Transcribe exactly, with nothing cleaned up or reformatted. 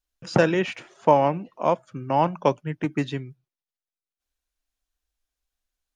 Universalist form of non-cognitivism.